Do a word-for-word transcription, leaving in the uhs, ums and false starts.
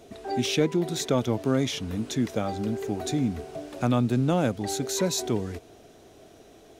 is scheduled to start operation in two thousand fourteen, an undeniable success story.